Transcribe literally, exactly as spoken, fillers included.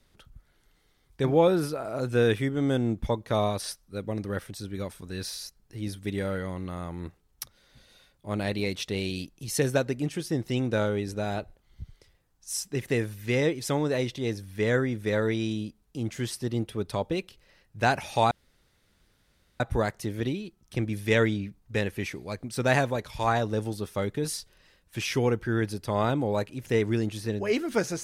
There was uh, the Huberman podcast, that one of the references we got for this, his video on um, on A D H D. He says that the interesting thing, though, is that if they're very, if someone with A D H D is very, very interested into a topic, that high hyperactivity can be very beneficial. Like, so they have like higher levels of focus for shorter periods of time, or like if they're really interested in... Well, even for